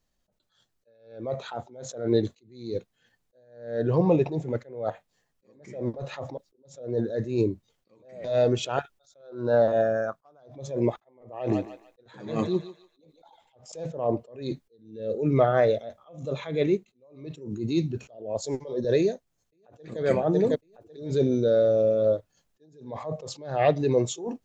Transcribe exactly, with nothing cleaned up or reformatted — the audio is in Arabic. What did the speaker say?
آه، متحف مثلا الكبير، آه، اللي هما الاتنين في مكان واحد. مثلا اوكي. متحف مصر مثلا القديم، اوكي. آه، مش عارف مثلا، آه، قلعة مثلا محمد علي، الحاجات اه. دي هتسافر عن طريق ال- قول معايا افضل حاجه ليك اللي هو المترو الجديد بتاع العاصمه الاداريه. هتركب يا اوكي. معلم، هتنزل آه، تنزل محطه اسمها عدلي منصور.